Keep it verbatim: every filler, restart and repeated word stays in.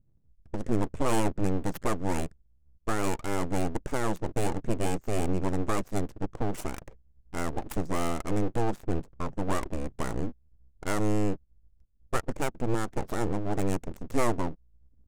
because the play opening discovery by uh, the, the powers that be at the P D A C, and you got invited into the call track, uh, which is uh, an endorsement of the work that you've done. Um, but the capital markets aren't rewarding efforts at all.